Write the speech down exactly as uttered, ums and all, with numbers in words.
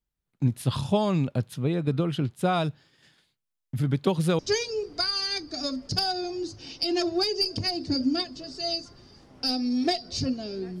הניצחון הצבאי הגדול של צה"ל, ובתוך זה... string bag of tomes in a wedding cake of mattresses, a metronome.